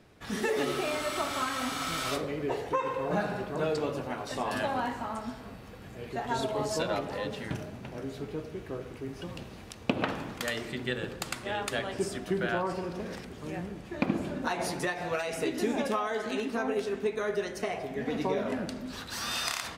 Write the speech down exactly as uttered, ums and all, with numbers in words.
I don't need it. No, go to the final song. That's the last song. Just set up edge here. How do you switch up the pick guard between songs? Yeah, you could get it. Get yeah, it decked like super two fast. Guitars and a tech. Yeah. That's exactly what I say. Two guitars, any combination of pick guards and a tech, and you're good to go.